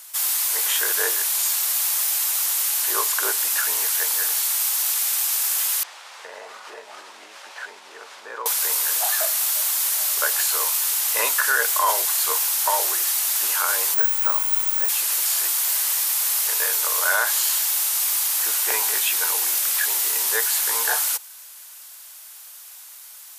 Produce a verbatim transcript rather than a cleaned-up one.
Make sure that it feels good between your fingers. And then you read between your middle fingers, like so. Anchor it also always behind the thumb, as you can see. And then the last two fingers, you're going to weave between the index finger